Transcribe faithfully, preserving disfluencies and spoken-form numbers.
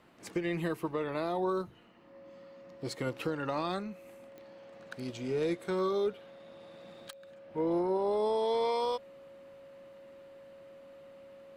It's been in here for about an hour. Just going to turn it on. V G A code. Oh!